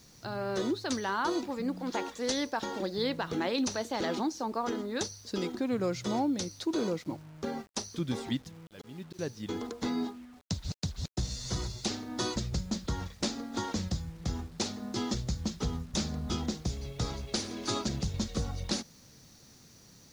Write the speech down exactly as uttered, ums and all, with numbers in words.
Euh, nous sommes là, vous pouvez nous contacter par courrier, par mail ou passer à l'agence, c'est encore le mieux. Ce n'est que le logement, mais tout le logement. Tout de suite, la minute de la D I L.